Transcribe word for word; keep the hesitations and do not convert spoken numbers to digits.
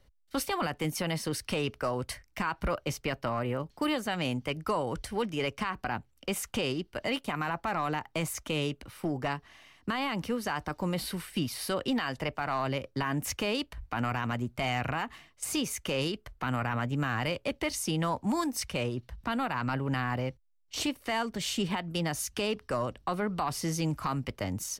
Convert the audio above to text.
Spostiamo l'attenzione su scapegoat, capro espiatorio. Curiosamente, goat vuol dire capra. Escape richiama la parola escape, fuga, ma è anche usata come suffisso in altre parole: landscape, panorama di terra, seascape, panorama di mare, e persino moonscape, panorama lunare. She felt she had been a scapegoat of her boss's incompetence.